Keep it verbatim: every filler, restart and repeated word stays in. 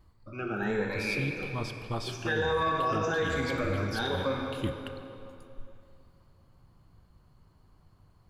अपने बनाई बनाई C plus plus इसके अलावा बहुत सारी चीजें बन सकती हैं।